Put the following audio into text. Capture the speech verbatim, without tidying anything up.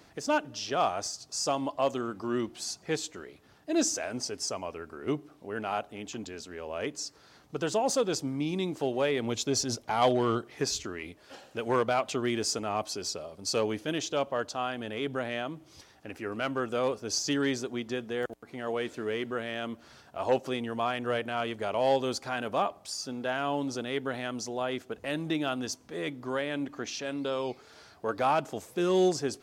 It's not just some other group's history. In a sense, it's some other group. We're not ancient Israelites. But there's also this meaningful way in which this is our history that we're about to read a synopsis of. And so we finished up our time in Abraham. And if you remember, though, the series that we did there, working our way through Abraham, uh, hopefully in your mind right now, you've got all those kind of ups and downs in Abraham's life, but ending on this big, grand crescendo where God fulfills his